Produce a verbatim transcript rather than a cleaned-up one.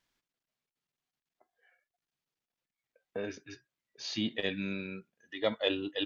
Es- es- sí, en, digamos, el, el